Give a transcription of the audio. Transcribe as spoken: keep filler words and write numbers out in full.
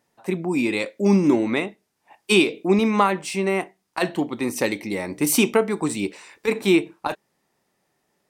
attribuire un nome e un'immagine al tuo potenziale cliente. Sì, proprio così, perché